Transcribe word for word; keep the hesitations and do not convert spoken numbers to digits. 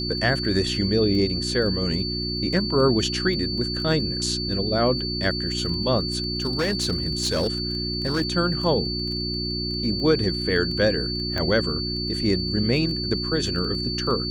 But after this humiliating ceremony, the emperor was treated with kindness and allowed, after some months, to ransom himself and return home. He would have fared better, however, if he had remained the prisoner of the Turks.